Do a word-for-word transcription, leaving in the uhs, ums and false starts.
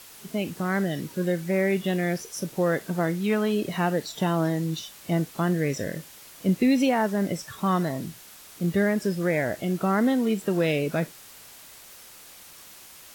to thank Garmin for their very generous support of our yearly Habits Challenge and fundraiser. Enthusiasm is common, endurance is rare, and Garmin leads the way by